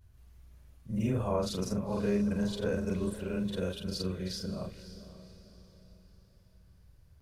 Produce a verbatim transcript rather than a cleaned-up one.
Neuhaus was an ordained minister in the Lutheran Church Missouri Synod.